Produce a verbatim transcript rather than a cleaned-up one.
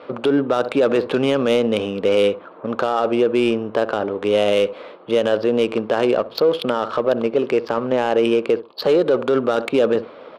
अब्दुल बाकी अब इस दुनिया में नहीं रहे, उनका अभी अभी इंतकाल हो गया है। यह नाज़रीन एक इंतहाई अफसोसनाक खबर निकल के सामने आ रही है कि सैयद अब्दुल बाकी अब